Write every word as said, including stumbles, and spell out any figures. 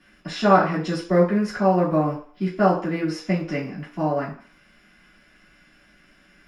A shot had just broken his collarbone. He felt that he was fainting and falling.